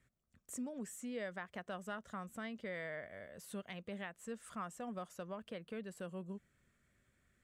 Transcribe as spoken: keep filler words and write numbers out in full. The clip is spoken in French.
Petit mot aussi, euh, vers quatorze heures trente-cinq, euh, sur Impératif français, on va recevoir quelqu'un de ce regroupement